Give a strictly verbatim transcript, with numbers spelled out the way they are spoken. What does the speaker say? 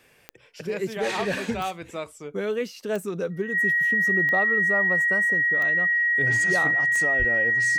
Stressiger Abend mit David, sagst du. Wir haben richtig Stress und da bildet sich bestimmt so eine Bubble und sagen, was ist das denn für einer? Was ist das ja. für ein Atze, Alter, ey? Was,